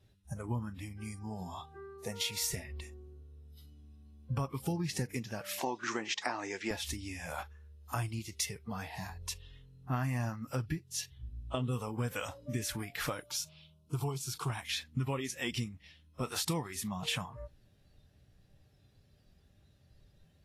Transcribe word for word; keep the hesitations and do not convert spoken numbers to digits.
and a woman who knew more than she said. But before we step into that fog-drenched alley of yesteryear, I need to tip my hat. I am a bit under the weather this week, folks. The voice is cracked, the body's aching, but the stories march on.